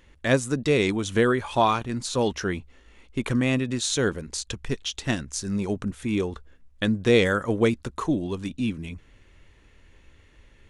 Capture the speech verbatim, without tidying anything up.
As the day was very hot and sultry, he commanded his servants to pitch tents in the open field, and there await the cool of the evening.